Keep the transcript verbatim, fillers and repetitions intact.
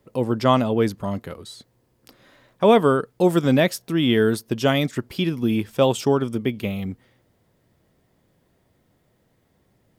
over John Elway's Broncos. However, over the next three years, the Giants repeatedly fell short of the big game.